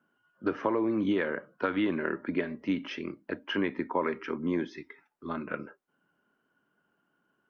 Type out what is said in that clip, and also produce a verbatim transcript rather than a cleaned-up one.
The following year Tavener began teaching at Trinity College of Music, London.